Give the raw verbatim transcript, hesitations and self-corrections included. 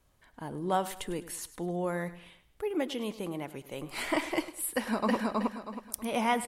I love to explore pretty much anything and everything. So it has